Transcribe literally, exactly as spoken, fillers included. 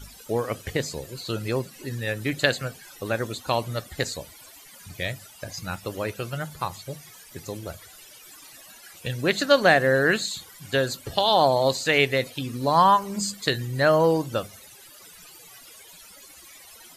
or epistle. So in the old, in the New Testament, a letter was called an epistle. Okay, that's not the wife of an apostle; it's a letter. In which of the letters does Paul say that he longs to know the